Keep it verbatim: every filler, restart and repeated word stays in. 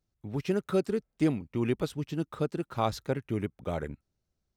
وٕچھنہٕ خٲطرٕ تِم ٹیوٗلِپس وٕچھنہٕ خٲطرٕ خاص کر ٹیوٗلِپ گاڑن